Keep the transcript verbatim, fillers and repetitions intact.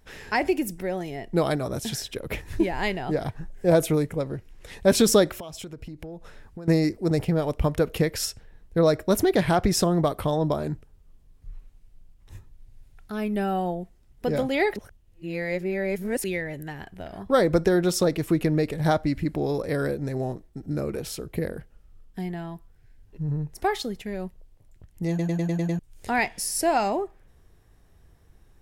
I think it's brilliant. No, I know. That's just a joke. Yeah, I know. Yeah. yeah, that's really clever. That's just like Foster the People. When they when they came out with Pumped Up Kicks, they're like, let's make a happy song about Columbine. I know. But yeah. the lyrics are very clear in that, though. Right, but they're just like, if we can make it happy, people will air it and they won't notice or care. I know. Mm-hmm. It's partially true. Yeah, yeah, yeah, yeah. All right, so